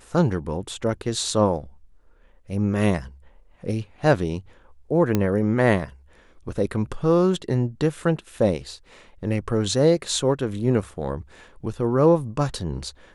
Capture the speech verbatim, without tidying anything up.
thunderbolt struck his soul. A man, a heavy, ordinary man, with a composed, indifferent face, in a prosaic sort of uniform, with a row of buttons